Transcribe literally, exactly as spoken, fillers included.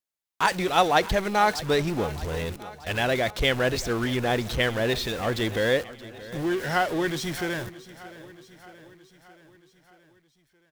I, dude, I like Kevin Knox, but he wasn't playing. And now they got Cam Reddish. They're reuniting Cam Reddish and R J Barrett. Where, how, where does he fit in?